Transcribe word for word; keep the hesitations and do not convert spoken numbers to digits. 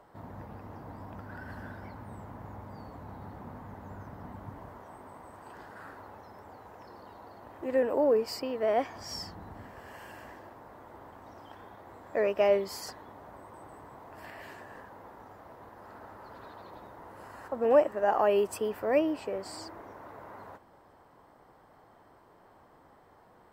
You don't always see this. There he goes. I've been waiting for that I E T for ages.